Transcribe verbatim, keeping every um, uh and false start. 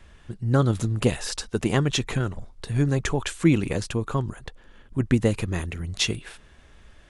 But none of them guessed that the amateur colonel, to whom they talked freely as to a comrade, would be their commander-in-chief.